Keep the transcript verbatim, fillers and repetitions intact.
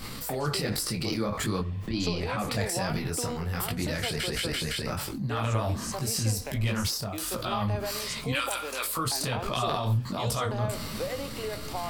Four tips to get you up to a B. So how tech savvy does someone have to be to actually actually actually stuff? Not at all. This is beginner stuff. Um, you know, the, the first tip uh, I'll I'll talk about.